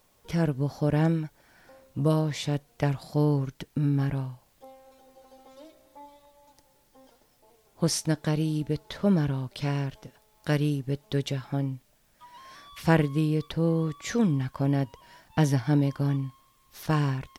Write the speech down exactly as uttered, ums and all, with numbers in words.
تر بخورم باشد در خورد مرا. حسن غریب تو مرا کرد غریب دو جهان، فردی تو چون نکند از همگان فرد